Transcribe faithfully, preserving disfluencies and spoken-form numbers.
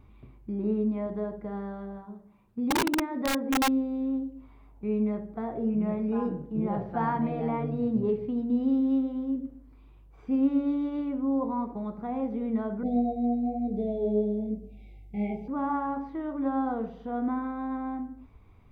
ligne de cœur, ligne de vie, une, une, une, li, femme, une, une femme et la ligne est finie. Si vous rencontrez une blonde un soir sur le chemin,